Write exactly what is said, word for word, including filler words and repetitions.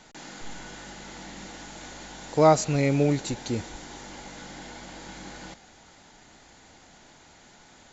классные мультики